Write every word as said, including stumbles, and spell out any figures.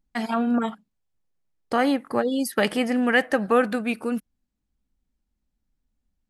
هم. طيب كويس، واكيد المرتب برضو بيكون.